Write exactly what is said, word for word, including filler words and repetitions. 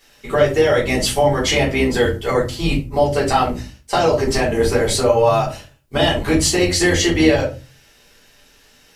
right there against former champions or, or key multi-time title contenders there. So, uh, man, good stakes there. Should be a